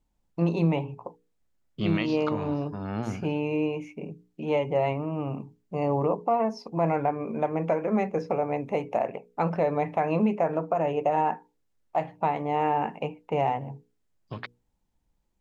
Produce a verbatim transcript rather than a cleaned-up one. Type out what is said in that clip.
y México. Y Y México. en, Mm. sí, sí, y allá en, en Europa, es- bueno, lam- lamentablemente solamente a Italia, aunque me están invitando para ir a, a España este año. Ok.